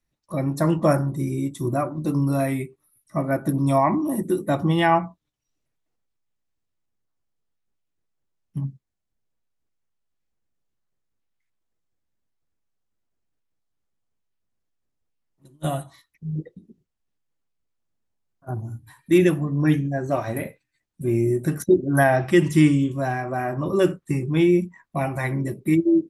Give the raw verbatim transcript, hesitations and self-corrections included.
Còn trong tuần thì chủ động từng người hoặc là từng nhóm để tự tập với nhau. Ừ. Đúng rồi. À, đi được một mình là giỏi đấy, vì thực sự là kiên trì và và nỗ lực thì mới hoàn thành được cái